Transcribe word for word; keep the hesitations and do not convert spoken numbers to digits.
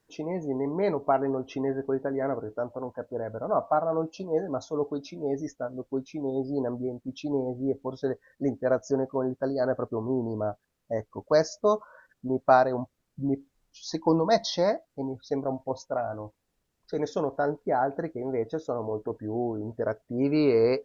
cinesi nemmeno parlino il cinese con l'italiano perché tanto non capirebbero, no, parlano il cinese ma solo coi cinesi, stando coi cinesi, in ambienti cinesi e forse l'interazione con l'italiano è proprio minima. Ecco, questo mi pare un... mi- secondo me c'è e mi sembra un po' strano. Ce ne sono tanti altri che invece sono molto più interattivi e